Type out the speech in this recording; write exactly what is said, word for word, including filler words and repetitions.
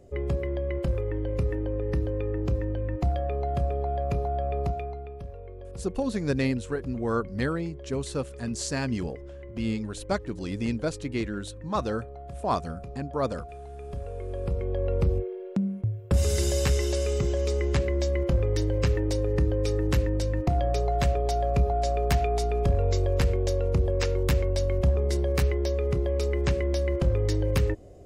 Supposing the names written were Mary, Joseph, and Samuel, being respectively the investigator's mother, father, and brother.